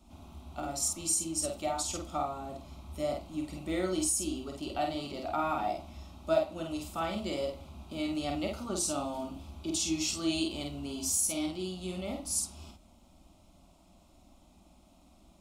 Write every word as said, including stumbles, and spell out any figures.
uh, species of gastropod that you can barely see with the unaided eye. But when we find it in the amnicola zone, it's usually in the sandy units